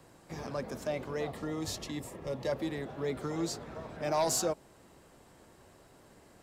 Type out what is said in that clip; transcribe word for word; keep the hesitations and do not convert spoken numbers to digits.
I'd like to thank Ray Cruz, Chief uh, Deputy Ray Cruz, and also